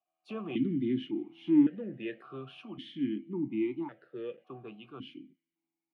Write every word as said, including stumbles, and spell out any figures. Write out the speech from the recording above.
尖尾弄蝶属是弄蝶科树氏弄蝶亚科中的一个属。